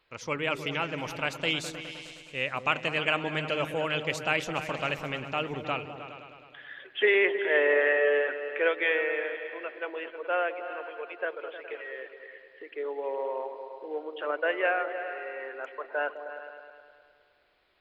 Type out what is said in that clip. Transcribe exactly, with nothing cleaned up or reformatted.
Resuelve al final, demostrasteis, eh, aparte del gran momento de juego en el que estáis, una fortaleza mental brutal. Sí, eh, creo que fue una final muy disputada, quizá no muy bonita, pero sí que sí que hubo hubo mucha batalla. Eh, las fuerzas